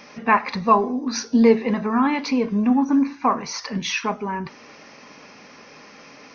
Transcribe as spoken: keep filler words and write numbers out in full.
backed voles live in a variety of northern forest and shrubland.